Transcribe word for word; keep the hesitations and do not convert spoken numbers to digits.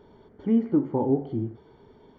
please look for Okey